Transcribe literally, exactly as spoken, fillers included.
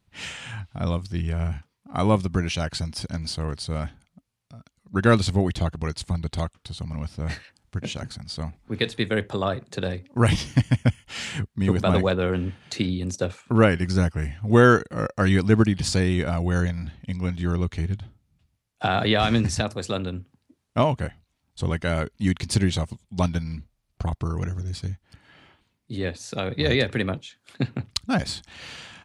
I love the uh, I love the British accent, and so it's uh, regardless of what we talk about, it's fun to talk to someone with a British accent. So we get to be very polite today, right? Me talk with about my... the weather and tea and stuff, right? Exactly. Where are, are you at liberty to say uh, where in England you're located? Uh, yeah, I'm in southwest London. Oh, okay. So like uh, you'd consider yourself London proper, or whatever they say. Yes. Uh, yeah. Right. Yeah. Pretty much. Nice.